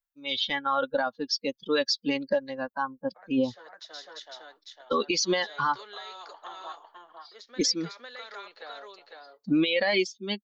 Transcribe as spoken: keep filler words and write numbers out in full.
Animation और graphics के through explain करने का काम करती है। अच्छा अच्छा अच्छा अच्छा तो इसमें अच्छा हाँ तो लाइक हाँ हाँ इसमें लाइक इसमें आपका रोल क्या है? मेरा इसमें